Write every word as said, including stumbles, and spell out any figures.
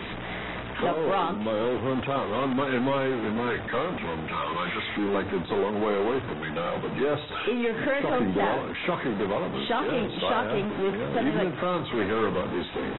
The oh, Bronx. My old hometown. On my, in my in my current hometown, I just feel like it's a long way away from me now. But yes, in your current shocking hometown, develop, shocking development. Shocking, yes, shocking. With yeah. Even like in France, we hear about these things.